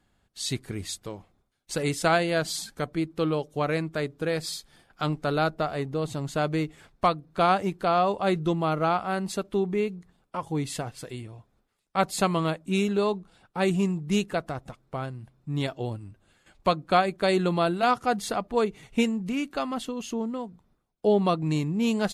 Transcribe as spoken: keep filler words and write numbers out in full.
si Kristo. Sa Isaias Kapitulo forty-three, ang talata ay dos, ang sabi, pagka ikaw ay dumaraan sa tubig, ako'y sa sa iyo. At sa mga ilog ay hindi ka tatakpan niyaon. Pagka ika'y lumalakad sa apoy, hindi ka masusunog. O magniningas